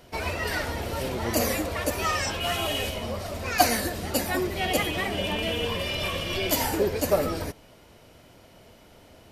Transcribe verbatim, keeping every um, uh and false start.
It's fine.